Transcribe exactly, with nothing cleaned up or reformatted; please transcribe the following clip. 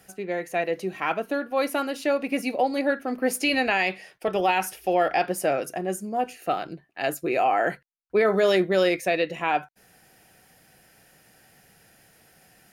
must be very excited to have a third voice on the show because you've only heard from Christine and I for the last four episodes. And as much fun as we are, we are really, really excited to have